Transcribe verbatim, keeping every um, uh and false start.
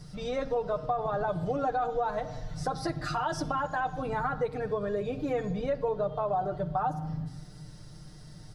CA golgappa वाला वो लगा हुआ है। सबसे खास बात आपको यहाँ देखने को मिलेगी कि एमबीए गोलगप्पा वालों के पास